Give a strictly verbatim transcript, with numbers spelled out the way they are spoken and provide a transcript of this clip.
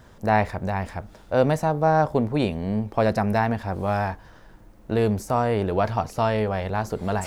ได้ครับได้ครับเออไม่ทราบว่าคุณผู้หญิงพอจะจำได้ไหมครับว่าลืมสร้อยหรือว่าถอดสร้อยไว้ล่าสุดเมื่อไหร่